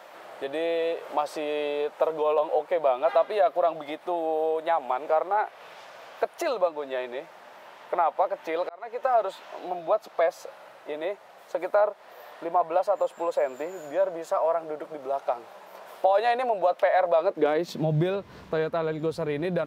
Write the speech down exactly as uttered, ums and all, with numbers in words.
Jadi masih tergolong oke banget, tapi ya kurang begitu nyaman karena kecil bangkunya ini. Kenapa kecil? Karena kita harus membuat space ini sekitar lima belas atau sepuluh sentimeter biar bisa orang duduk di belakang. Pokoknya ini membuat P R banget guys, mobil Toyota Land Cruiser ini. Dan